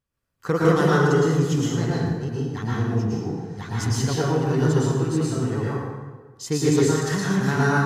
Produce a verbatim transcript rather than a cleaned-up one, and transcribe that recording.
그렇게 많은 이 중에는 이 양궁주, 양산씨라고 불리는 녀석도 있었는데요. 세계에서 가장 가난한